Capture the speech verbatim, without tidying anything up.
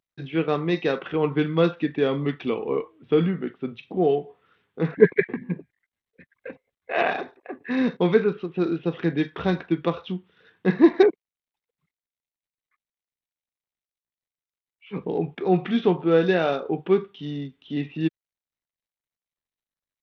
Séduire un mec et après enlever le masque et tu es un mec là: «Heu, salut mec, ça te dit quoi, hein?» En fait, ça ça ça ferait des pranks de partout. En p en plus, on peut aller à au pote qui qui essayait